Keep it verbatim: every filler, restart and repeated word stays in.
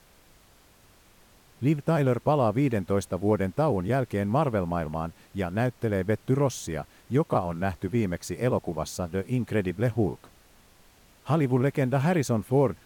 Liv Tyler palaa viidentoista vuoden tauon jälkeen Marvel-maailmaan ja näyttelee Betty Rossia, joka on nähty viimeksi elokuvassa The Incredible Hulk. Hollywood-legenda Harrison Ford